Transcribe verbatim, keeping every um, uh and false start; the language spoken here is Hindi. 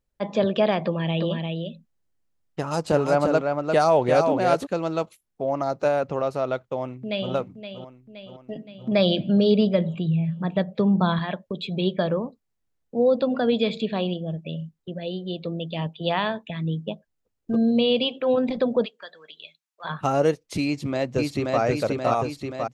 आज चल क्या रहा है तुम्हारा ये तुम्हारा ये क्या चल रहा क्या है चल मतलब रहा है मतलब क्या हो गया क्या हो तुम्हें गया आजकल मतलब फोन आता है थोड़ा सा अलग टोन नहीं मतलब नहीं नहीं नहीं नहीं मेरी गलती है। मतलब तुम बाहर कुछ भी करो, वो तुम कभी जस्टिफाई नहीं करते कि भाई ये तुमने क्या किया क्या नहीं किया। मेरी टोन से तुमको दिक्कत हो रही है। वाह। हर चीज में चीज मैं जस्टिफाई करता जस्टिफाई